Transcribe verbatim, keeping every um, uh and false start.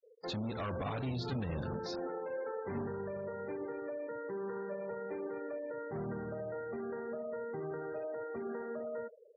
to meet our body's demands.